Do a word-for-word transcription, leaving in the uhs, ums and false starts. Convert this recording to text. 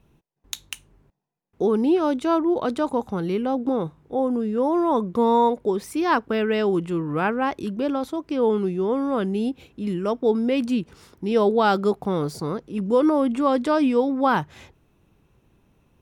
Òní ọjọ́rú ọjọ́ kọkànlélọ́gbọ̀n, oòrùn yóò ràn gan-an, kò sí àpẹẹrẹ òjò rárá. Ìgbélọsókè oòrùn yóò ràn ní ìlọ́po méjì ní ọwọ́ aago kan ọ̀sán. Ìgbóná ojú ọjọ́ yóò wà